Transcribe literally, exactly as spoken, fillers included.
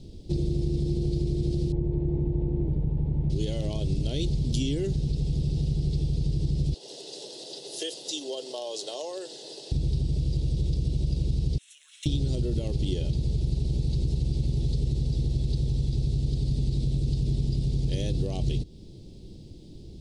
We are on ninth gear. fifty-one miles an hour. fourteen hundred R P M. And dropping.